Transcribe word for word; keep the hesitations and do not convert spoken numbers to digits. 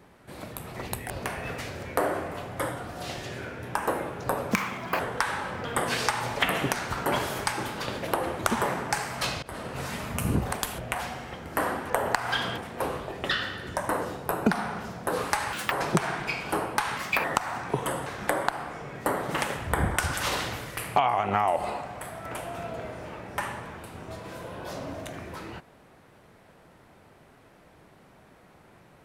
Ah, now.